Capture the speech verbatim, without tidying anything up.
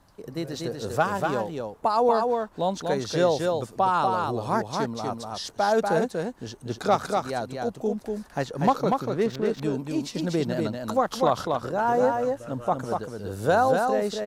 Dit is de, de Vario, Vario Power. Power lans. Kan je zelf, zelf bepalen, bepalen hoe hard, hard je hem laat spuiten. spuiten. Dus de dus kracht, kracht die uit de kop komt. komt. Hij is makkelijk te wisselen. Duw hem ietsjes naar binnen en een kwartslag draaien. Dan pakken we de vuilvrees.